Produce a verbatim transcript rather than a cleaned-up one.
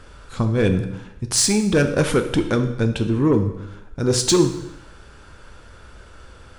"Come in." It seemed an effort to enter the room, and the still